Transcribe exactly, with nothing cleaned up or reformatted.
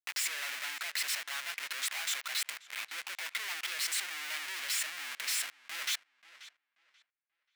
Siellä oli vain kaksisataa vakituista asukasta, ja koko kylän kiersi suunnilleen viidessä minuutissa, jos